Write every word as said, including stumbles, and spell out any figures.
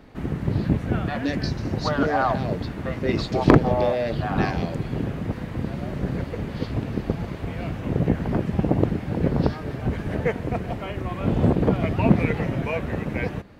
Next, square out, out. Face to football now. I love that it was above you with that.